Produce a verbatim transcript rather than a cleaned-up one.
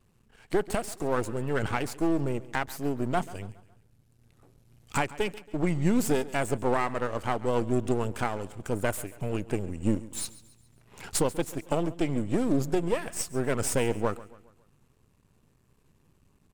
Your test scores when you're in high school mean absolutely nothing. I think we use it as a barometer of how well you'll do in college because that's the only thing we use. So if it's the only thing you use, then yes, we're going to say it worked.